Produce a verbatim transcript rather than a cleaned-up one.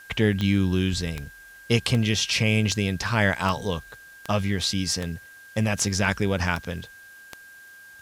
you losing, it can just change the entire outlook of your season. And that's exactly what happened.